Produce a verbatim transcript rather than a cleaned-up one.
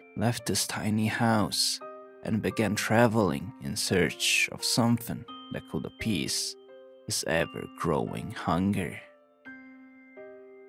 left his tiny house and began traveling in search of something that could appease his ever-growing hunger.